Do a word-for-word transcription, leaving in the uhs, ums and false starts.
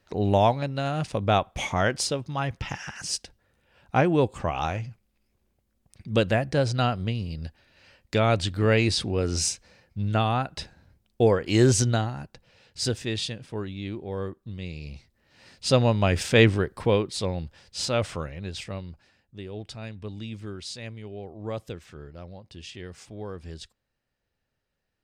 long enough about parts of my past, I will cry. But that does not mean God's grace was not or is not sufficient for you or me. Some of my favorite quotes on suffering is from the old-time believer Samuel Rutherford. I want to share four of his.